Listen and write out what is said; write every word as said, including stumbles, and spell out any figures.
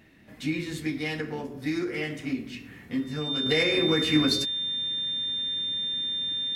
Jesus began to both do and teach until the day in which he was